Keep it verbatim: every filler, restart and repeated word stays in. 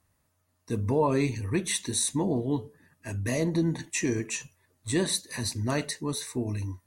The boy reached the small, abandoned church just as night was falling.